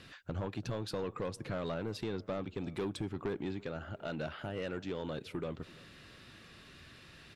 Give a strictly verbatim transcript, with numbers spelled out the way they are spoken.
and honky-tonks all across the Carolinas. He and his band became the go-to for great music and a, and a high energy all-night throwdown performance.